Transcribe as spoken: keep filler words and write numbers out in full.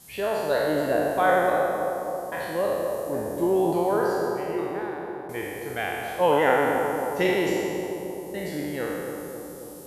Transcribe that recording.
She also that uses that fire look with dual doors. And you have knitting to match. Oh yeah. Take these things we, you know,